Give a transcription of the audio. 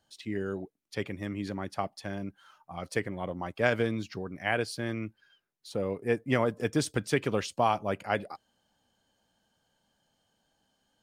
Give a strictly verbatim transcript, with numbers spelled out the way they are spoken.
here, taking him. He's in my top ten. Uh, I've taken a lot of Mike Evans, Jordan Addison. So, it, you know, at, at this particular spot, like I,